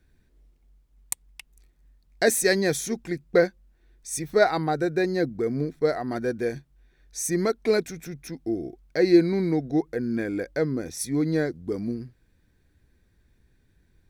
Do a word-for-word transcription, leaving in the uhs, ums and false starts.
Esia nye suklikpe si ƒe amadede nye gbemu ƒe amadede, si meklẽ tututu o eye nu nogo ene le eme siwo nye gbemu.